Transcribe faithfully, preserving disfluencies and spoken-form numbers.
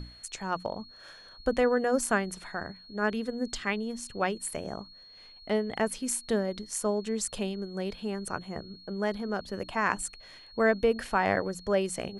travel, but there were no signs of her, not even the tiniest white sail, and as he stood, soldiers came and laid hands on him and led him up to the cask, where a big fire was blazing